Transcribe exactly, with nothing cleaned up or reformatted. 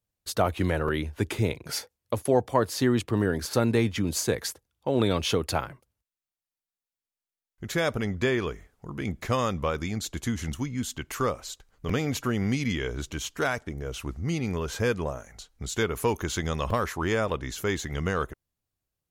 documentary The Kings, a four-part series premiering Sunday, June sixth, only on Showtime. It's happening daily. We're being conned by the institutions we used to trust. The mainstream media is distracting us with meaningless headlines instead of focusing on the harsh realities facing America.